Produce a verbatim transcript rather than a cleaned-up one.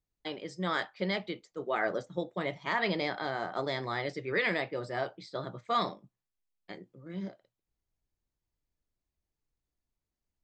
is not connected to the wireless. The whole point of having a, uh, a landline is if your internet goes out, you still have a phone. And